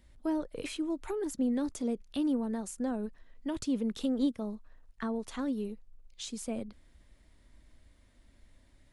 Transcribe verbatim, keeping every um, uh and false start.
Well, if you will promise me not to let anyone else know, not even King Eagle, I will tell you, she said.